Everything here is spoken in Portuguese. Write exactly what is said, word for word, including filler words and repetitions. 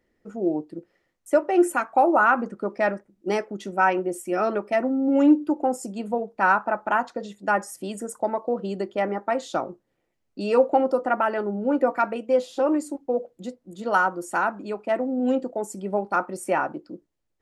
o outro. Se eu pensar qual hábito que eu quero, né, cultivar ainda esse ano, eu quero muito conseguir voltar para a prática de atividades físicas como a corrida, que é a minha paixão. E eu, como estou trabalhando muito, eu acabei deixando isso um pouco de, de lado, sabe? E eu quero muito conseguir voltar para esse hábito.